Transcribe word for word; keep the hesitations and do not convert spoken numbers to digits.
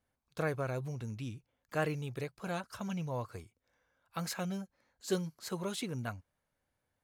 ड्राइभारआ बुंदों दि गारिनि ब्रेकफोरा खामानि मावाखै। आं सानो जों सौग्रावसिगोनदां।